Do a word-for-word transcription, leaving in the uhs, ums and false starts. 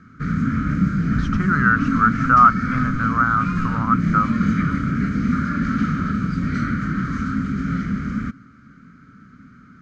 Exteriors were shot in and around Toronto.